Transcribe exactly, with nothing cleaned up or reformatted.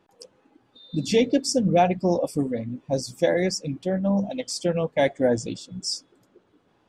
The Jacobson radical of a ring has various internal and external characterizations.